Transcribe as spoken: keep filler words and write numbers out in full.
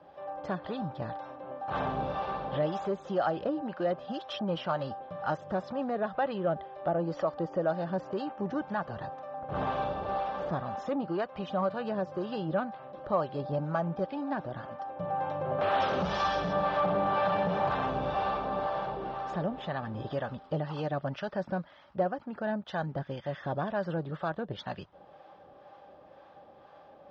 تحریم کرد. رئیس سی آی ای میگوید هیچ نشانه‌ای از تصمیم رهبر ایران برای ساخت سلاح هسته‌ای وجود ندارد. فرانسه میگوید پیشنهادهای هسته‌ای ایران پایه منطقی ندارند. سلام شنونده گرامی، الهه روانشاد هستم. دعوت میکنم چند دقیقه خبر از رادیو فردا بشنوید.